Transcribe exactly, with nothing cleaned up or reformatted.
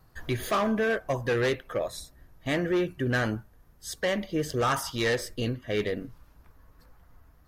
The founder of the Red Cross, Henry Dunant, spent his last years in Haydn.